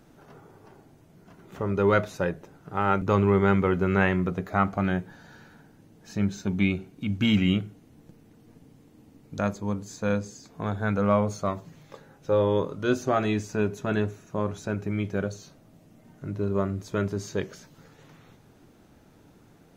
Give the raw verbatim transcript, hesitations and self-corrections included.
from the website. I don't remember the name, but the company seems to be Ibili. That's what it says on the handle also. So this one is uh, twenty-four centimeters and this one twenty-six.